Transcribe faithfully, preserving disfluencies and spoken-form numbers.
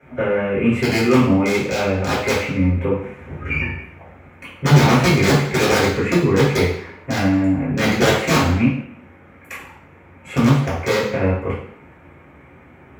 eh, inserirlo noi eh, al piacimento. Dobbiamo seguire tutte le varie procedure che eh, nei diversi anni sono state eh,